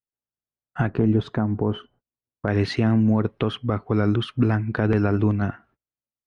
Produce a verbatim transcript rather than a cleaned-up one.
Aquellos campos parecían muertos bajo la luz blanca de la luna.